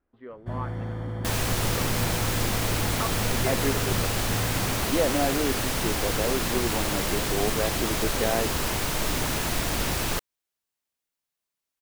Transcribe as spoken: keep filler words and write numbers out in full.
you a lot. I appreciate that. Yeah, no, I really appreciate that. That was really one of my big goals, actually, with this guy.